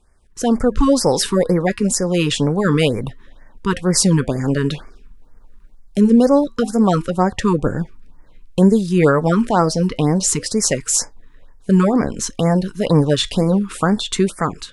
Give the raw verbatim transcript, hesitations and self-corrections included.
Some proposals for a reconciliation were made, but were soon abandoned. In the middle of the month of October, in the year one thousand sixty-six, the Normans and the English came front to front.